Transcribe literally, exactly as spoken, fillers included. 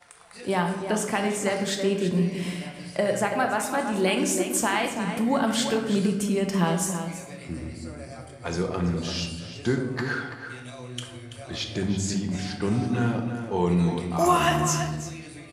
Ja, das kann ich sehr bestätigen. Äh, sag mal, was war die längste Zeit, die du am Stück meditiert hast? Also am Stück bestimmt sieben Stunden und... What?